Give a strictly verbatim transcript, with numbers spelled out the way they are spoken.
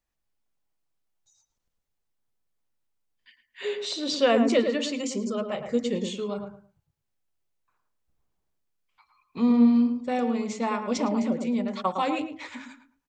是是啊，你简直就是一个行走的百科全书啊。嗯，再问一下，我想问一下我今年的桃花运。